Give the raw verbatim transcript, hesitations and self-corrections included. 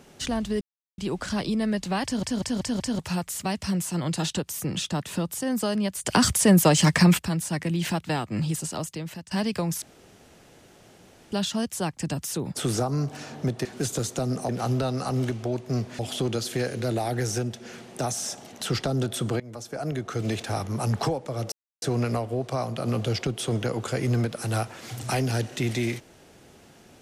Deutschland will die Ukraine mit weiteren Leopard zwei Panzern unterstützen. Statt vierzehn sollen jetzt achtzehn solcher Kampfpanzer geliefert werden, hieß es aus dem Verteidigungs... Scholz sagte dazu. Zusammen mit dem ist das dann auch in anderen Angeboten auch so, dass wir in der Lage sind, das zustande zu bringen, was wir angekündigt haben, an Kooperation in Europa und an Unterstützung der Ukraine mit einer Einheit, die die